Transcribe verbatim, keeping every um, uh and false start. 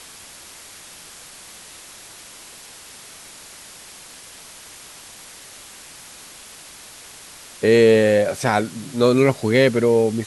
Eh, o sea, no, no lo jugué, pero mis